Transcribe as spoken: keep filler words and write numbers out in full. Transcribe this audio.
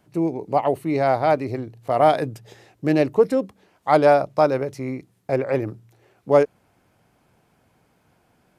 توضع فيها هذه الفرائد من الكتب على طلبة العلم.